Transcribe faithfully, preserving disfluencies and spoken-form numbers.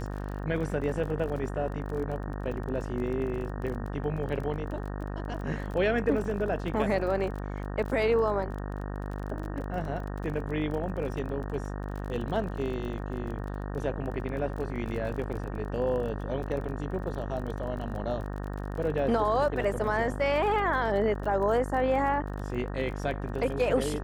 Me gustaría ser protagonista tipo de una película así de, de tipo Mujer Bonita. Obviamente no siendo la chica. Mujer Bonita. A Pretty Woman. Ajá, siendo Pretty Woman, pero siendo pues el man que, que, o sea, como que tiene las posibilidades de ofrecerle todo. Aunque al principio pues ajá, no estaba enamorado. Pero ya no, pero este man se, se tragó de esa vieja. Sí, exacto. Entonces es que, uy,